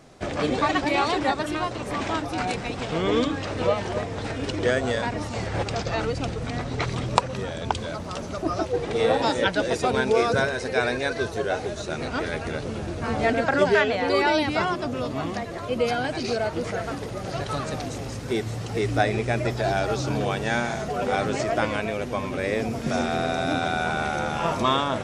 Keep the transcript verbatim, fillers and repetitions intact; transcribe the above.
Berapa sih Pak truk sampah harus di D K I Jakarta? Dianya. R W satunya. Iya, ya, hitungan kita sekarangnya tujuh ratusan kira-kira. Yang diperlukan ya? Ideal atau belum? Idealnya tujuh ratusan. Kita ini kan tidak harus semuanya harus ditangani oleh pemerintah. Ma.